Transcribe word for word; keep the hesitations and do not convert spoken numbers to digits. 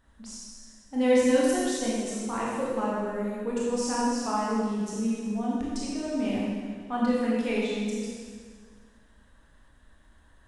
And there is no such thing as a five-foot library which will satisfy the needs of even one particular man on different occasions.